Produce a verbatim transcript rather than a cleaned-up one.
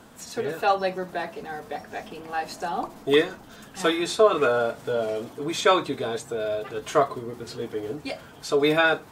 It sort yeah. of felt like we're back in our backpacking lifestyle. Yeah. So you saw the, the we showed you guys the, the truck we would be sleeping in. Yeah. So we had